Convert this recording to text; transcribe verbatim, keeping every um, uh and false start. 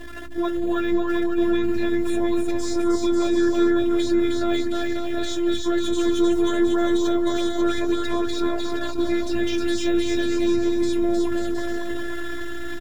One morning, morning, morning, having faith, it's never been by your doing, receiving sight. As soon as breakfast was over, I roused, I washed the body of the talks, and I was with the attention of Jenny and anything small.